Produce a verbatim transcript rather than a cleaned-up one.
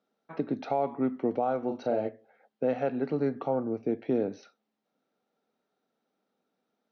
Despite the guitar group Revival tag, they had little in common with their peers.